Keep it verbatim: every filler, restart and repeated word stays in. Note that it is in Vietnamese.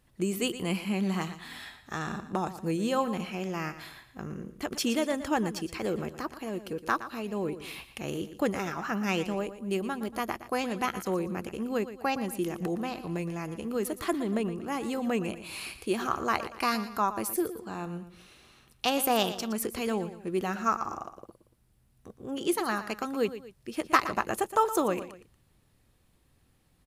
lý dị này, hay là à, bỏ người yêu này, hay là um, thậm chí là đơn thuần là chỉ thay đổi mái tóc, thay đổi kiểu tóc, thay đổi cái quần áo hàng ngày thôi. Nếu mà người ta đã quen với bạn rồi, mà cái người quen là gì, là bố mẹ của mình, là những cái người rất thân với mình, rất là yêu mình ấy, thì họ lại càng có cái sự um, e dè trong cái sự thay đổi. Bởi vì là họ nghĩ rằng là cái con người hiện tại của bạn đã rất tốt rồi.